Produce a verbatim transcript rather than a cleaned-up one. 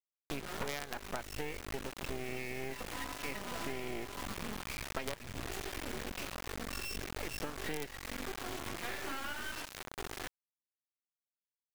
y fue a la parte de lo que este vaya. Entonces